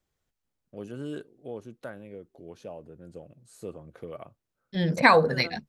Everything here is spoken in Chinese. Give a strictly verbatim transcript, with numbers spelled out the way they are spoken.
我就是我有去带那个国小的那种社团课啊，嗯，跳舞的那个，